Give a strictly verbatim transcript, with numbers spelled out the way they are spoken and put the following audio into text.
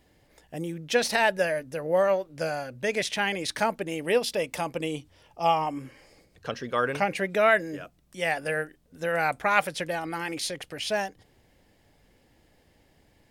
And you just had the the world the biggest Chinese company, real estate company, um, Country Garden. Country Garden. Yep. Yeah, their their uh, profits are down ninety-six percent.